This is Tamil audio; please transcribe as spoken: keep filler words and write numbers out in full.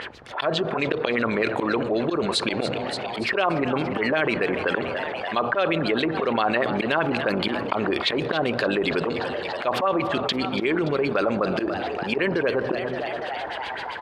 ஹஜ் புனித பயணம் மேற்கொள்ளும் ஒவ்வொரு முஸ்லிமும் இஹ்ராம் என்னும் வெள்ளாடை தரித்தலும், மக்காவின் எல்லைப்புறமான மினாவில் தங்கி அங்கு ஷைத்தானை கல்லெறிவதும், கஃபாவை சுற்றி ஏழு முறை வலம் வந்து இரண்டு ரகத்து